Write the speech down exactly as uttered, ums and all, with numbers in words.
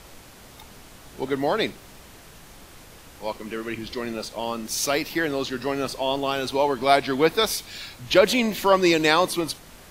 Well, good morning. Welcome to everybody who's joining us on site here, and those who are joining us online as well. We're glad you're with us. Judging from the announcements